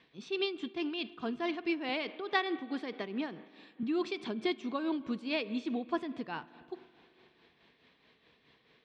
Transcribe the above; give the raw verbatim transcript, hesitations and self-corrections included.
시민주택 및 건설협의회의 또 다른 보고서에 따르면 뉴욕시 전체 주거용 부지의 이십오 퍼센트가